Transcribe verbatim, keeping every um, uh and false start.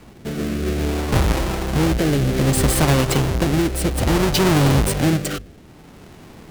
We believe in a society that meets its energy needs and time.